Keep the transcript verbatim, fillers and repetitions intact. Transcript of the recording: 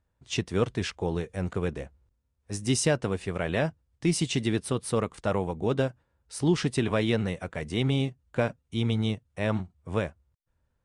четвёртой школы эн ка вэ дэ. С десятого февраля тысяча девятьсот сорок второго года слушатель военной академии К имени эм вэ